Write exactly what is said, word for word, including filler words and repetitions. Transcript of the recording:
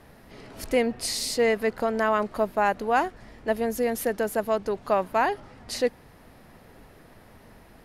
W tym trzy wykonałam kowadła, nawiązujące do zawodu kowal, trzy